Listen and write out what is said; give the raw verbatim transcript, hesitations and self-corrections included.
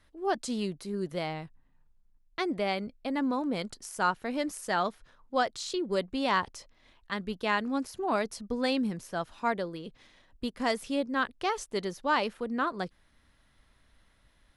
What do you do there?" And then in a moment saw for himself what she would be at, and began once more to blame himself heartily, because he had not guessed that his wife would not like